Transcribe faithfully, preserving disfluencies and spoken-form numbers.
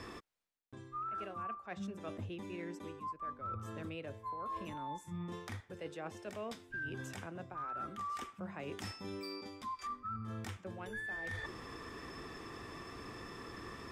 I get a lot of questions about the hay feeders we use with our goats. They're made of four panels with adjustable feet on the bottom for height. The one side